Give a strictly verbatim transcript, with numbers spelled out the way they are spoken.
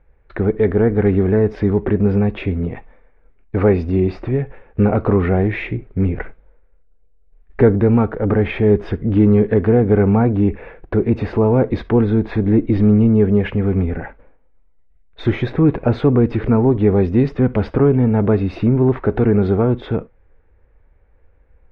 эгрегора является его предназначение – воздействие на окружающий мир. Когда маг обращается к гению эгрегора магии, то эти слова используются для изменения внешнего мира. Существует особая технология воздействия, построенная на базе символов, которые называются